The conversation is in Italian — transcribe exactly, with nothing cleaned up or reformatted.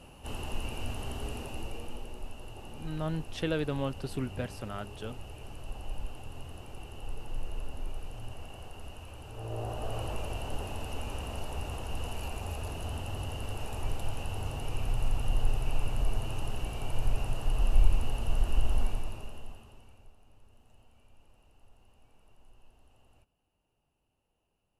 Non ce la vedo molto sul personaggio.